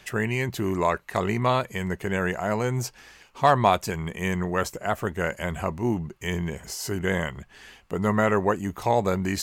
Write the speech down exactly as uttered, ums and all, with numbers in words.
Mediterranean to La Calima in the Canary Islands, Harmattan in West Africa, and Habub in Sudan. But no matter what you call them, these